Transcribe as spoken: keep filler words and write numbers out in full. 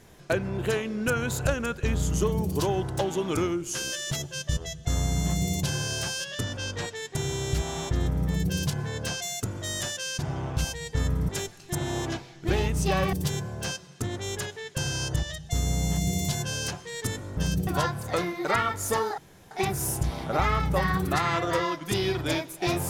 En geen neus en het is zo groot als een reus. Weet jij wat een raadsel is? Raad dan maar welk dier dit is.